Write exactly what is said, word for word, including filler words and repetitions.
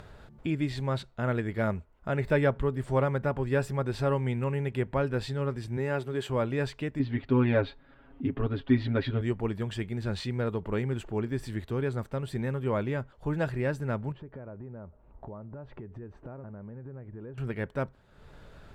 Ειδήσεις μας αναλυτικά. Ανοιχτά για πρώτη φορά μετά από διάστημα τεσσάρων μηνών είναι και πάλι τα σύνορα της Νέας Νότιας Ουαλίας και της Βικτόριας. Οι πρώτες πτήσεις μεταξύ των δύο πολιτιών ξεκίνησαν σήμερα το πρωί με τους πολίτες της Βικτόριας να φτάνουν στη Νέα Νότια Ουαλία χωρίς να χρειάζεται να μπουν σε καραντίνα. Qantas και Jetstar αναμένεται να εκτελέσουν δεκαεπτά